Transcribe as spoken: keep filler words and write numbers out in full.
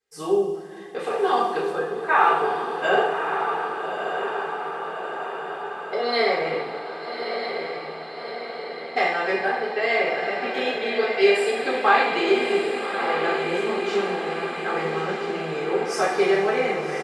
azul. Eu falei, não, porque foi educado. Hã? É, é, na verdade até, até fiquei meio assim, porque o pai dele é da mesma, tinha um, é uma irmã que nem eu, só que ele é moreno, né?